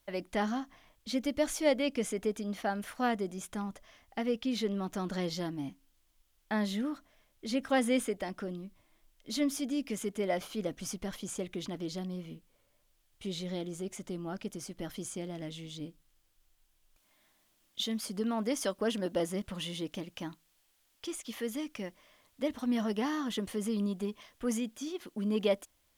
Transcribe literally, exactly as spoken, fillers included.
Avec Tara, j'étais persuadée que c'était une femme froide et distante avec qui je ne m'entendrais jamais. Un jour, j'ai croisé cette inconnue. Je me suis dit que c'était la fille la plus superficielle que je n'avais jamais vue. Puis j'ai réalisé que c'était moi qui étais superficielle à la juger. Je me suis demandé sur quoi je me basais pour juger quelqu'un. Qu'est-ce qui faisait que, dès le premier regard, je me faisais une idée positive ou négative